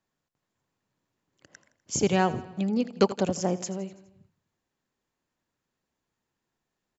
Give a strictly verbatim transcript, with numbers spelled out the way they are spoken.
сериал дневник доктора зайцевой